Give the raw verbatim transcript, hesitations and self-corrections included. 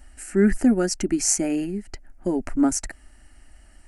If Reuther was to be saved, hope must come.